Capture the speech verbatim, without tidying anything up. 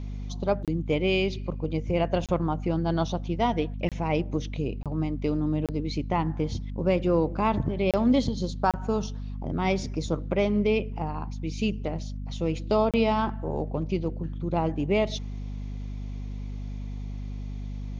mostra o interés por coñecer a transformación da nosa cidade e fai pois, que aumente o número de visitantes. O vello cárcere é un deses espazos, ademais, que sorprende as visitas, a súa historia, o contido cultural diverso,